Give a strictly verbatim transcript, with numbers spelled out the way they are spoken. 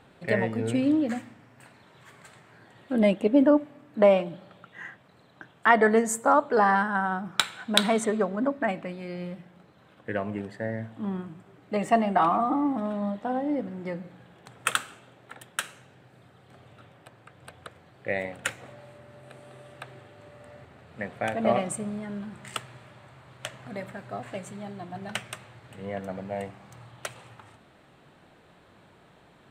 cho một cái chuyến vậy đó. Cái này cái cái nút đèn idling stop là mình hay sử dụng cái nút này tại vì tự động dừng xe. Ừ. Đèn xanh đèn đỏ tới thì mình dừng. Đèn đèn pha cái này đèn xi nhanh. Đèn pha có đèn xi nhanh nằm bên đây. Xi nhanh nằm bên đây.